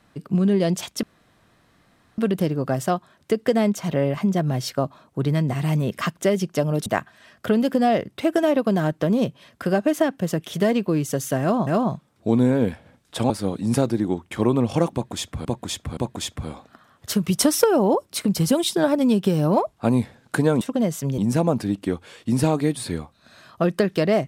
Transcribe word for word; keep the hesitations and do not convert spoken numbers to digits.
문을 연 찻집으로 데리고 가서 뜨끈한 차를 한 잔 마시고 우리는 나란히 각자의 직장으로 주다. 그런데 그날 퇴근하려고 나왔더니 그가 회사 앞에서 기다리고 있었어요. 오늘 정와서 인사드리고 결혼을 허락받고 싶어요. 받고 싶어요. 받고 싶어요. 지금 미쳤어요? 지금 제정신을 하는 얘기예요? 아니 그냥 출근했습니다. 인사만 드릴게요. 인사하게 해주세요. 얼떨결에